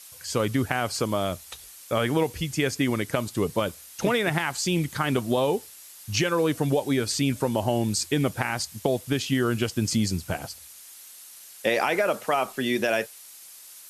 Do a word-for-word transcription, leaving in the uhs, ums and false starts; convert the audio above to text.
So I do have some uh, like a little P T S D when it comes to it. But twenty and a half seemed kind of low, generally from what we have seen from Mahomes in the past, both this year and just in seasons past. Hey, I got a prop for you that I